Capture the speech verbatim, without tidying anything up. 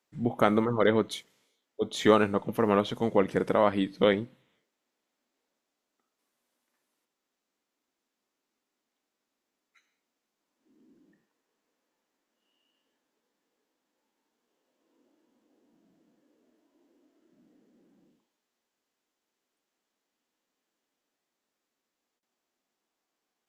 buscando mejores opci- opciones, no conformándose con cualquier trabajito ahí.